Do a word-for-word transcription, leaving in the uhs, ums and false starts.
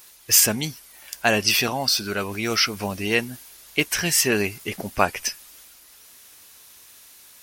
Samy, à la différence de la brioche vendéenne, est très serré et compact.